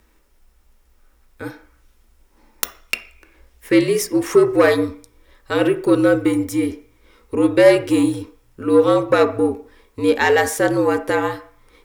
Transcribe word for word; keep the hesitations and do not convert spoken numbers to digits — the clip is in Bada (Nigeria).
Félix Houphouët-Boigny, Henri Konan Bédié, Robert Guéhi, Laurent Gbagbo ni Alassane Ouattara